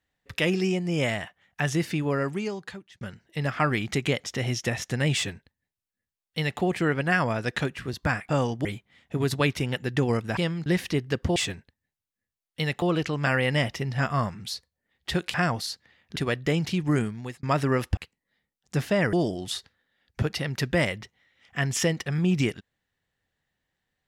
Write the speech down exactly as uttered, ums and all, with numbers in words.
gaily in the air, as if he were a real coachman in a hurry to get to his destination. In a quarter of an hour the coach was back. Earl Warry, who was waiting at the door of the hymn, lifted the portion in a poor little marionette in her arms, took house to a dainty room with mother of Puck, the fair walls, put him to bed, and sent immediately